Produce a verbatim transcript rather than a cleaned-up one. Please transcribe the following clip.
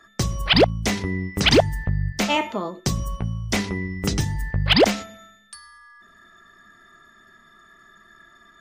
Apple.